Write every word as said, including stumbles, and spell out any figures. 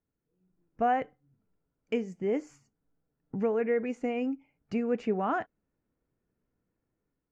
But is this roller derby saying, do what you want?